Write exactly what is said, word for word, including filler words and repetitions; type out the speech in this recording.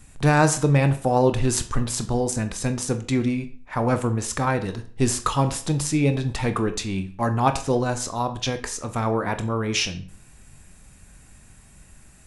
And as the man followed his principles and sense of duty, however misguided, his constancy and integrity are not the less objects of our admiration.